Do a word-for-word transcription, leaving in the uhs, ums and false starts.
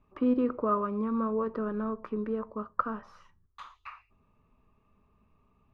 Pili, kwa wanyama wote wanaokimbia kwa kasi.